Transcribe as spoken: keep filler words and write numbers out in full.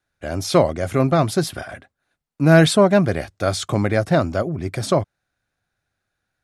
En saga från Bamses värld. När sagan berättas kommer det att hända olika saker.